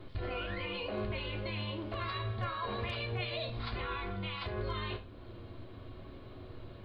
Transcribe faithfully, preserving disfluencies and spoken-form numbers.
Amazing, amazing, that's so amazing. Darkness, light.